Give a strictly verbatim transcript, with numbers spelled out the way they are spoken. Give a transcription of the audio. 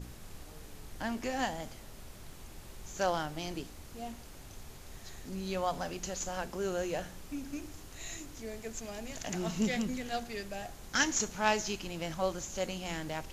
I'm good. So, uh, Mandy. Yeah? You won't let me touch the hot glue, will you? You want to get some on you? No, okay, I can help you with that. I'm surprised you can even hold a steady hand after